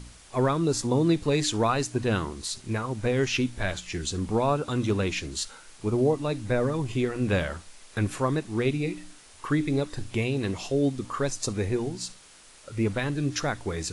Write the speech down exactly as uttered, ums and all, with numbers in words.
Around this lonely place rise the downs, now bare sheep pastures and broad undulations, with a wart-like barrow here and there, and from it radiate, creeping up to gain and hold the crests of the hills, the abandoned trackways